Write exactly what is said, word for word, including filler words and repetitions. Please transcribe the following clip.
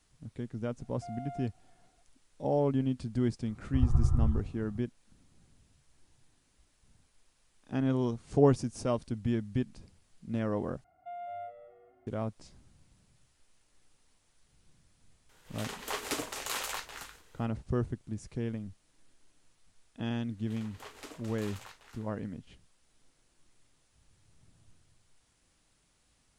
okay, because that's a possibility. All you need to do is to increase this number here a bit, and it'll force itself to be a bit narrower. Get out. Right. Kind of perfectly scaling and giving way to our image.